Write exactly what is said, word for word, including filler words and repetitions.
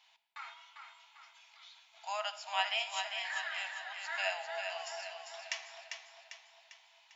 город Смоленщина, Иркутская область.